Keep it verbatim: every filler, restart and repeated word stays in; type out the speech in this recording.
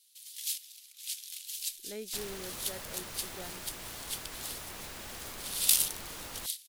Lady with that H again.